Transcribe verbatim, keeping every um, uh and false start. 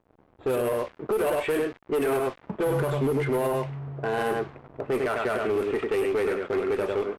So, good option, you know, don't cost much more. Um, I think our charging was fifteen quid or twenty quid or something.